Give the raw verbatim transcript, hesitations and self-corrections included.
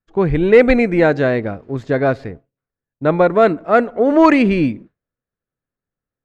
اس کو ہلنے بھی نہیں دیا جائے گا اس جگہ سے. نمبر ون ان عمری ہی